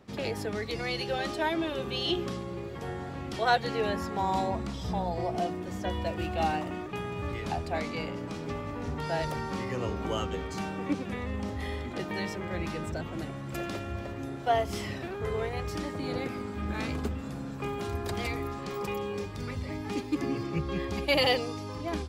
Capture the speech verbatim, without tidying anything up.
Okay, so we're getting ready to go into our movie. We'll have to do a small haul of the stuff that we got yeah. at Target. But you're gonna love it. it. There's some pretty good stuff in there. But we're going into the theater, right? There. Right there. And yeah.